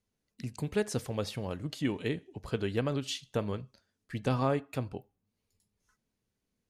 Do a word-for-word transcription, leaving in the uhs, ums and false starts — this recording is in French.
Il complète sa formation à l'ukiyo-e auprès de Yamanouchi Tamon puis d'Arai Kempo.